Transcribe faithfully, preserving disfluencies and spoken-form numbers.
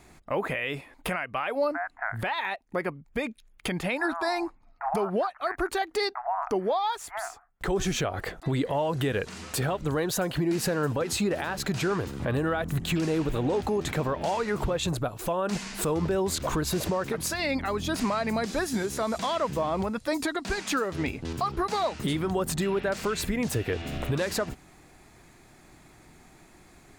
Okay. Can I buy one? Vat? Like a big container thing? The what are protected? The wasps? Culture shock. We all get it. To help, the Rammstein Community Center invites you to Ask a German, an interactive Q and A with a local to cover all your questions about fun, phone bills, Christmas markets. I'm saying I was just minding my business on the Autobahn when the thing took a picture of me, unprovoked. Even what to do with that first speeding ticket. The next up.